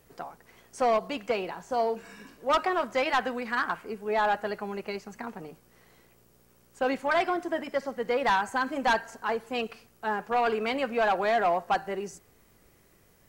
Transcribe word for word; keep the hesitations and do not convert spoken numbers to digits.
talk. So big data. So what kind of data do we have if we are a telecommunications company? So before I go into the details of the data, something that I think uh, probably many of you are aware of, but there is